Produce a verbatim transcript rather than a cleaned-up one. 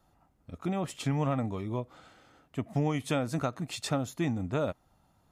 끊임없이 질문하는 거, 이거 좀 부모 입장에서는 가끔 귀찮을 수도 있는데